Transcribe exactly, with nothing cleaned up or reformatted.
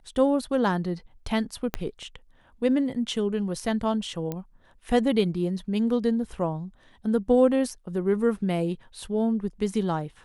Stores were landed, tents were pitched, women and children were sent on shore, feathered Indians mingled in the throng, and the borders of the River of May swarmed with busy life.